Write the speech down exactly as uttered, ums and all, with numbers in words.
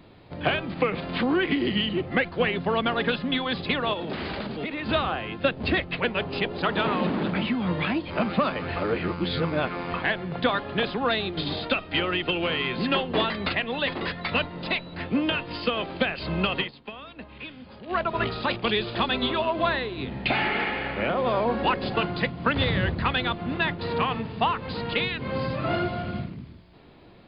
And for free! Make way for America's newest hero. It is I, the Tick, when the chips are down. Are you all right? I'm fine. All right, what's the matter? And darkness reigns. Stop your evil ways. No one can lick the Tick. Not so fast, naughty spawn. Incredible excitement is coming your way. Hello. Watch the Tick premiere coming up next on Fox Kids.